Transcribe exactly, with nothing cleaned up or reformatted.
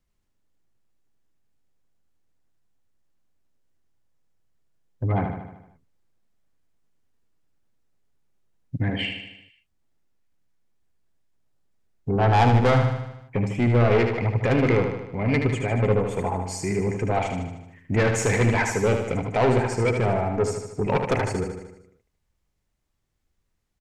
تمام. ماشي. اللي انا عندي بقى كان في بقى ايه، انا كنت علمي رياضه واني كنتش بحب الرياضه بصراحه، بس ايه قلت بقى عشان دي هتسهل لي حسابات، انا كنت عاوز حسابات يا هندسه والاكتر حسابات.